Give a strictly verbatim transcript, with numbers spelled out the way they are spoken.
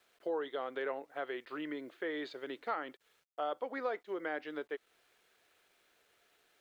Porygon. They don't have a dreaming phase of any kind, uh, but we like to imagine that they